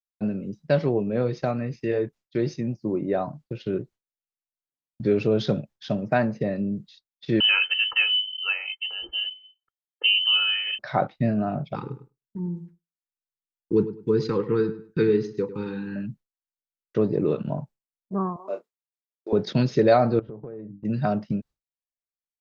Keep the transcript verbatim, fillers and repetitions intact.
的明星，但是我没有像那些追星族一样，就是比如说省省饭钱去卡片啊啥的。嗯，我我小时候特别喜欢周杰伦嘛，哦，我充其量就是会经常听